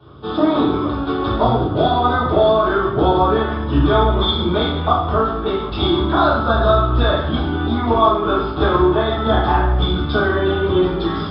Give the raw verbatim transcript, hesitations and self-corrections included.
Boom! Oh, water, water, water, you know we make a perfect team. Cause I love to heat you on the stove and you're happy turning into